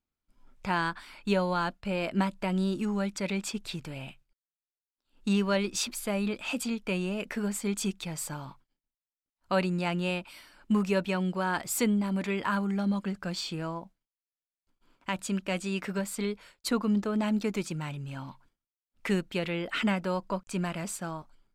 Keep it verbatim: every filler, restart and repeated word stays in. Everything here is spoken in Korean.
다 여호와 앞에 마땅히 유월절을 지키되 이월 십사일 해질 때에 그것을 지켜서 어린 양의 무교병과 쓴 나물을 아울러 먹을 것이요 아침까지 그것을 조금도 남겨두지 말며 그 뼈를 하나도 꺾지 말아서